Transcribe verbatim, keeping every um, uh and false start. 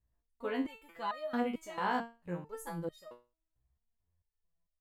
குழந்தைக்கு காயம் ஆறிடுச்சா? ரொம்ப சந்தோஷம்.